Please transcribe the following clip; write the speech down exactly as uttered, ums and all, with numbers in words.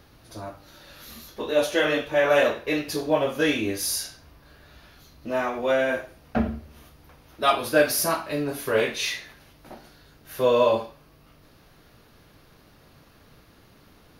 Put the Australian Pale Ale into one of these. Now, uh, that was then sat in the fridge for